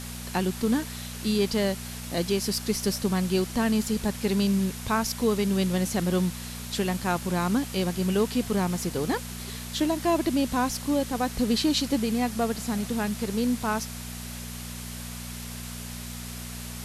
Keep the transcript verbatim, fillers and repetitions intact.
අලුත් වුණා. ඊයට ජේසුස් ක්‍රිස්තුස් තුමන්ගේ උත්ථානය සිහිපත් කරමින් පාස්කුව වෙනුවෙන් වන සැමරුම් ශ්‍රී ලංකාව පුරාම ඒ වගේම ලෝකයේ පුරාම සිදු වුණා. ශ්‍රී ලංකාවට මේ පාස්කුව තවත් විශේෂිත දිනයක් බවට සනිටුහන් කරමින් පාස්